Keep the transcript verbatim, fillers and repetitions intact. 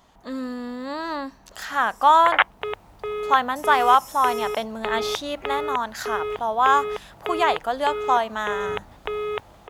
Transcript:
อืมค่ะก็พลอยมั่นใจว่าพลอยเนี่ยเป็นมืออาชีพแน่นอนค่ะเพราะว่าผู้ใหญ่ก็เลือกพลอยมา